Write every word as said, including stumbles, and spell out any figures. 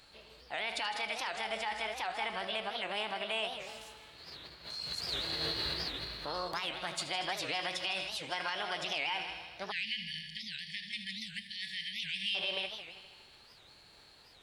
अरे चाचा रे चाचा रे चाचा रे चाचा रे भगले भगले भैया भगले। ओ भाई बच गए बच गए बच गए, शुगर वालों बच गए यार। तो भाई